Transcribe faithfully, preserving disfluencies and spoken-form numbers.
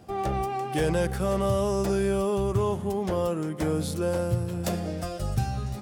Gene kan ağlıyor o humar gözler.